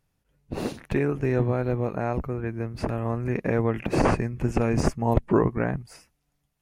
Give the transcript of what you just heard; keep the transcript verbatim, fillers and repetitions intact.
Still, the available algorithms are only able to synthesize small programs.